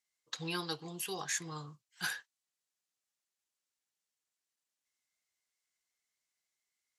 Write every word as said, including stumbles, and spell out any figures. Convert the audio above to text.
同样的工作是吗？